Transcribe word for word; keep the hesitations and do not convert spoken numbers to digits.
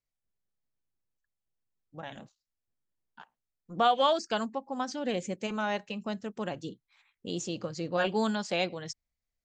Bueno, va- voy a buscar un poco más sobre ese tema, a ver qué encuentro por allí. Y si consigo alguno, no sé, algún